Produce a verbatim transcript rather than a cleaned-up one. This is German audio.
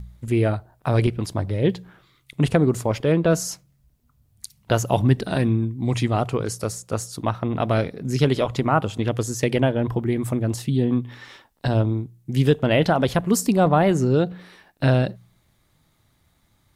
wer, aber gebt uns mal Geld. Und ich kann mir gut vorstellen, dass das auch mit ein Motivator ist, das, das zu machen, aber sicherlich auch thematisch. Und ich glaube, das ist ja generell ein Problem von ganz vielen. Ähm, wie wird man älter? Aber ich habe lustigerweise äh,